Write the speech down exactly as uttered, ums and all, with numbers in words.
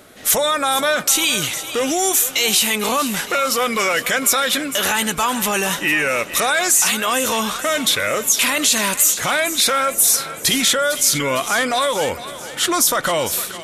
Vorname? T. Beruf? Ich häng rum. Besondere Kennzeichen? Reine Baumwolle. Ihr Preis? Ein Euro. Kein Scherz? Kein Scherz. Kein Scherz. T-Shirts nur ein Euro. Schlussverkauf.